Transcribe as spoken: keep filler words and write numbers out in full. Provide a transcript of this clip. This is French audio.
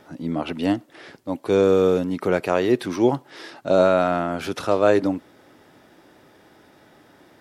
il marche bien. Donc euh, Nicolas Carrier, toujours. Euh, je travaille donc